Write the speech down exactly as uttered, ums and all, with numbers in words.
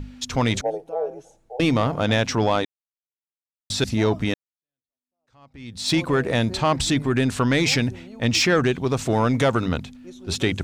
twenty twenty. Lima, a naturalized Ethiopian, copied secret and top secret information and shared it with a foreign government. The State Department